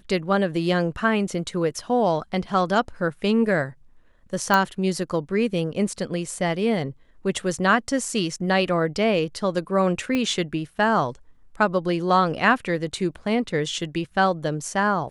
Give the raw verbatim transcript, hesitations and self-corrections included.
lifted one of the young pines into its hole and held up her finger. The soft musical breathing instantly set in, which was not to cease night or day till the grown tree should be felled, probably long after the two planters should be felled themselves.